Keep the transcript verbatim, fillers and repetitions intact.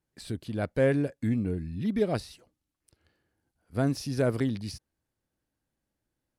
ce qu'il appelle une libération. vingt-six avril